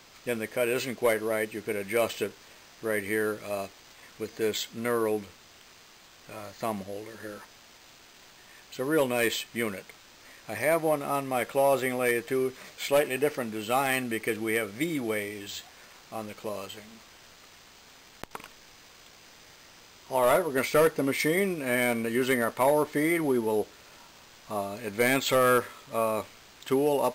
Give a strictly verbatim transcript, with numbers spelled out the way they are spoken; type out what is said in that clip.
then the cut isn't quite right, you could adjust it right here uh, with this knurled uh, thumb holder here. It's a real nice unit. I have one on my clawsing lathe too, slightly different design because we have V-ways on the clawsing. Alright, we're going to start the machine, and using our power feed we will uh, advance our uh, tool up